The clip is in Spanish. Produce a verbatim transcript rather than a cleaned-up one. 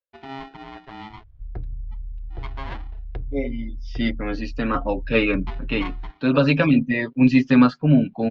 Sí, con un sistema, ok, ok. Entonces, básicamente, un sistema es como un